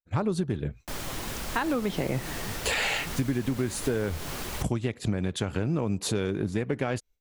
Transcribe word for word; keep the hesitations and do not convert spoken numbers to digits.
Hallo Sibylle. Hallo Michael. Sibylle, du bist äh, Projektmanagerin und äh, sehr begeistert